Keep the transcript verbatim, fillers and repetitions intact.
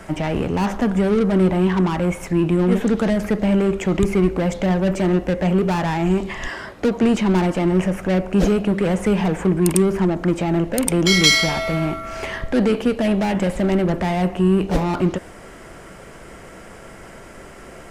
चाहिए। लास्ट तक जरूर बने रहें हमारे इस वीडियो में। शुरू करें उससे पहले एक छोटी सी रिक्वेस्ट है, अगर चैनल पे पहली बार आए हैं तो प्लीज़ हमारा चैनल सब्सक्राइब कीजिए, क्योंकि ऐसे हेल्पफुल वीडियोस हम अपने चैनल पे डेली लेके आते हैं। तो देखिए, कई बार जैसे मैंने बताया कि